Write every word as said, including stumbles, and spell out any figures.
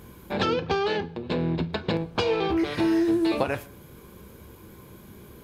But if